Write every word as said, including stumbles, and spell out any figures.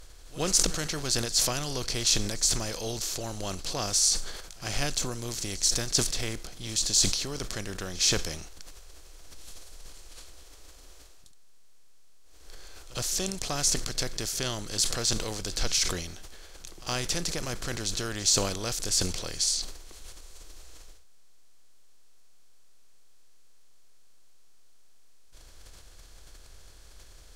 Once the printer was in its final location next to my old Form one Plus, I had to remove the extensive tape used to secure the printer during shipping. A thin plastic protective film is present over the touchscreen. I tend to get my printers dirty, so I left this in place.